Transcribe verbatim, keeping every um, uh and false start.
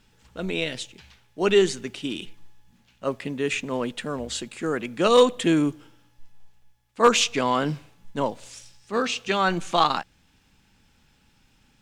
Let me ask you, what is the key of conditional eternal security? Go to First John, no, First John five.